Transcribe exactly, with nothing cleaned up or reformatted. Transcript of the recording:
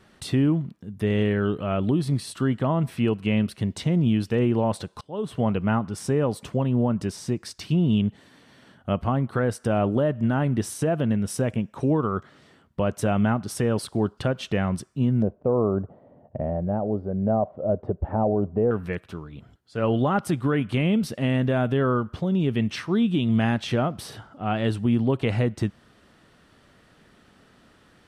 Two, their uh, losing streak on field games continues. They lost a close one to Mount DeSales, twenty-one to sixteen. Uh, Pinecrest uh, led nine to seven in the second quarter, but uh, Mount DeSales scored touchdowns in the third, and that was enough uh, to power their victory. So lots of great games, and uh, there are plenty of intriguing matchups uh, as we look ahead to